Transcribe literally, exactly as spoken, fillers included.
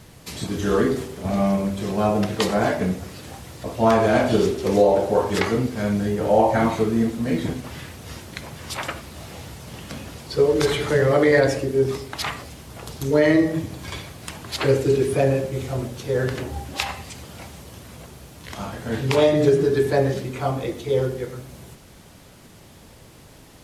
to the jury um, to allow them to go back and apply that to the law the court gives them and the all counts of the information. So, Mister Finger, let me ask you this. When does the defendant become a caregiver? Uh, when does the defendant become a caregiver?